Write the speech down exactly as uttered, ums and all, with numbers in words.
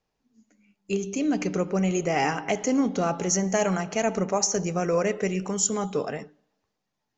Il team che propone l'idea è tenuto a presentare una chiara proposta di valore per il consumatore.